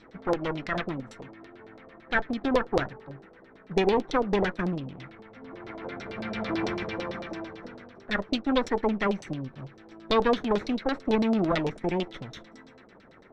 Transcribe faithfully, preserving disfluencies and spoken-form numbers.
Ferrocarriles. Capítulo cuarto. Derecho de la familia. Artículo setenta y cinco. Todos los hijos tienen iguales derechos.